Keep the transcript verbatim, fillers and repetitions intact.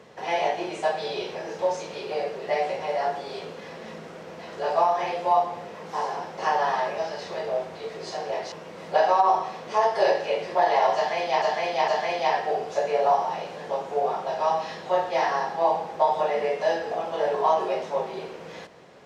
ให้อาทิตย์สามีก็คือพวกซีดีเอได้เป็นไฮดรามีนแล้วก็ให้พวกพาราก็จะช่วยลด diffusion reaction แล้วก็ถ้าเกิดเห็นขึ้นมาแล้วจะให้ยาจะให้ยาจะให้ยากลุ่มสเตียรอยด์ลดบวมแล้วก็พ่นยาพวกบองโคเลเดเตอร์คือพ่นโคเลรูออลหรือเวนโทลีน